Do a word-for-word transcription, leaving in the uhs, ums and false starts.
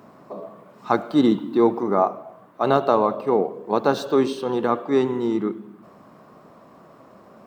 はっきり言っておくが、あなたは今日私と一緒に楽園にいる。